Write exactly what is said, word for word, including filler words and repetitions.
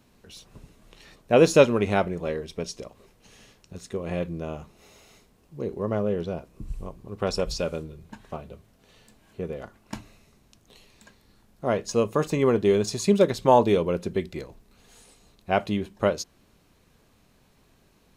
Now this doesn't really have any layers, but still. Let's go ahead and, uh, wait, where are my layers at? Well, I'm going to press F seven and find them. Here they are. All right, so the first thing you want to do, and this seems like a small deal, but it's a big deal. After you press